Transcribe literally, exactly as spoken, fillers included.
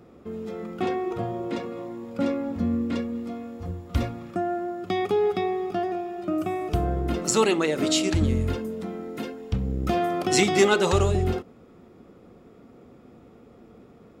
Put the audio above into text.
Зоре моя вечірнє, зійди над горою,